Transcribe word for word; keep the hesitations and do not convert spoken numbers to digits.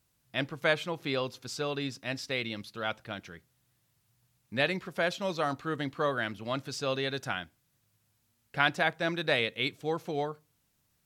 and professional fields, facilities, and stadiums throughout the country. Netting professionals are improving programs one facility at a time. Contact them today at eight four four,